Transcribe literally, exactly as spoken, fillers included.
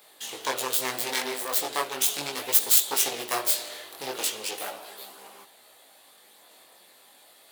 Tots els nens i nenes de la ciutat doncs, tinguin aquestes possibilitats d'educació musical.